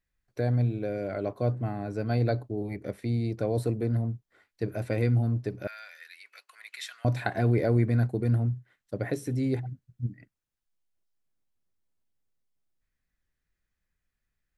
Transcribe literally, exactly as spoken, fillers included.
تعمل آه، علاقات مع زمايلك ويبقى في تواصل بينهم، تبقى فاهمهم، تبقى يبقى الكوميونيكيشن واضحة قوي قوي بينك وبينهم. فبحس دي حاجة مهمة.